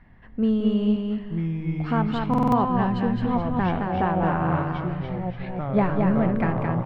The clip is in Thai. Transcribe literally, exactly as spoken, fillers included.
มีความชอบนะชื่นชอบแต่แต่ละอย่างไม่เหมือนกัน